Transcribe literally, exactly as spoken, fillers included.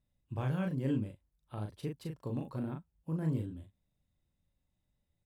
ᱵᱷᱟᱸᱲᱟᱲ ᱧᱮᱞ ᱢᱮ ᱟᱨ ᱪᱮᱫ ᱪᱮᱫ ᱠᱚᱢᱚᱜ ᱠᱟᱱᱟ ᱚᱱᱟ ᱧᱮᱞ ᱢᱮ ᱾